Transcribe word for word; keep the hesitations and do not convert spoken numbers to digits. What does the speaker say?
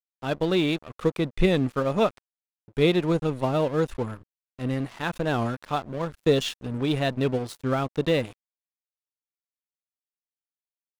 I believe, a crooked pin for a hook, baited with a vile earthworm, and in half an hour caught more fish than we had nibbles throughout the day.